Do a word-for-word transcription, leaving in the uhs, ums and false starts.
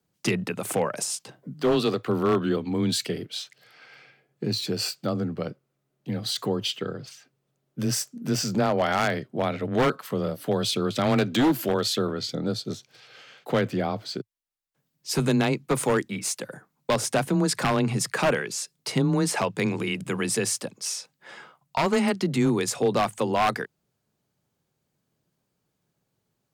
did to the forest. Those are the proverbial moonscapes. It's just nothing but, you know, scorched earth. This this is not why I wanted to work for the Forest Service. I want to do Forest Service, and this is quite the opposite. So the night before Easter, while Stefan was calling his cutters, Tim was helping lead the resistance. All they had to do was hold off the loggers.